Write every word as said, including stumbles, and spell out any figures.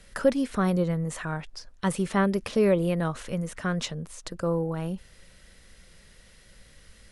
Could he find it in his heart, as he found it clearly enough in his conscience, to go away?